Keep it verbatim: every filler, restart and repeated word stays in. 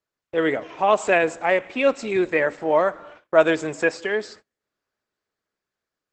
There we go. Paul says, I appeal to you, therefore, brothers and sisters,